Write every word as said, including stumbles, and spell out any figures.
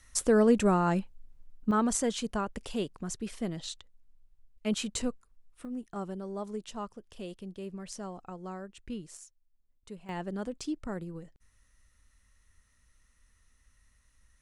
It's thoroughly dry. Mama said she thought the cake must be finished, and she took from the oven a lovely chocolate cake and gave Marcella a large piece to have another tea party with.